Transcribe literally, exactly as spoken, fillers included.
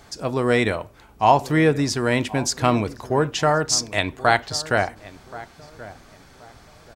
of Laredo. All three of these arrangements come with chord charts and practice track.